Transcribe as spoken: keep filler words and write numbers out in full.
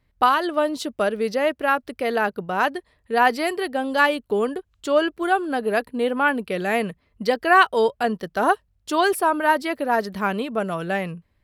पाल वंश पर विजय प्राप्त कयलाक बाद राजेन्द्र गङ्गाइकोण्ड चोलपुरम नगरक निर्माण कयलनि, जकरा ओ अन्ततः चोल साम्राज्यक राजधानी बनौलनि।